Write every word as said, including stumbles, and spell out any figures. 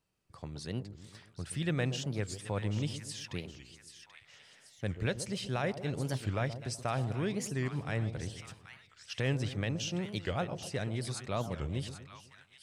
gekommen sind und viele Menschen jetzt vor dem Nichts stehen. Wenn plötzlich Leid in unser vielleicht bis dahin ruhiges Leben einbricht, stellen sich Menschen, egal ob sie an Jesus glauben oder nicht,